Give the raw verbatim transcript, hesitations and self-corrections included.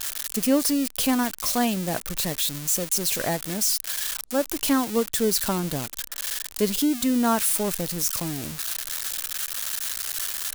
"The guilty cannot claim that protection," said Sister Agnes. "Let the Count look to his conduct, that he do not forfeit his claim."